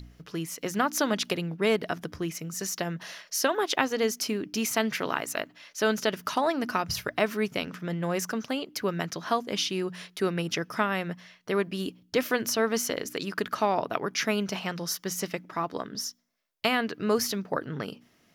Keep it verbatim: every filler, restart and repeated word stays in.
The police is not so much getting rid of the policing system, so much as it is to decentralize it. So instead of calling the cops for everything from a noise complaint to a mental health issue to a major crime, there would be different services that you could call that were trained to handle specific problems. And most importantly,